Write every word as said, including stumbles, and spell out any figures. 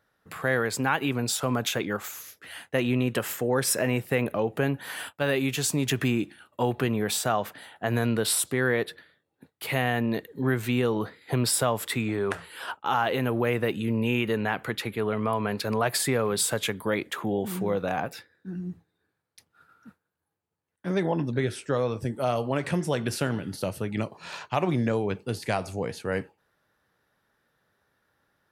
prayer is not even so much that you're f- that you need to force anything open, but that you just need to be open yourself, and then the Spirit can reveal himself to you uh, in a way that you need in that particular moment. And Lectio is such a great tool mm-hmm. for that. Mm-hmm. I think one of the biggest struggles, I think, uh, when it comes to like discernment and stuff, like, you know, how do we know it, it's God's voice, right?